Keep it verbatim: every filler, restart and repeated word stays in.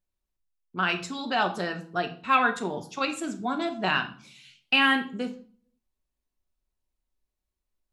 my tool belt of like power tools. Choice is one of them. And the